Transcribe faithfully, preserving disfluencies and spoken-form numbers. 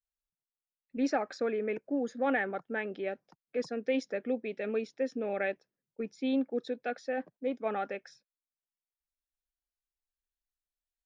Lisaks oli meil kuus vanemat mängijat, kes on teiste klubide mõistes noored, kuid siin kutsutakse neid vanadeks.